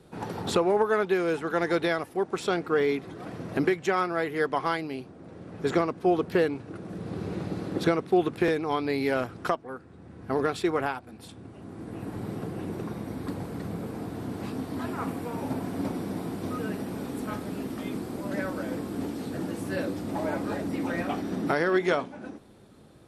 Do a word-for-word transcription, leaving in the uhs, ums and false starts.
So what we're going to do is we're going to go down a four percent grade, and Big John right here behind me is going to pull the pin. It's going to pull the pin on the uh, coupler, and we're going to see what happens. All right, here we go.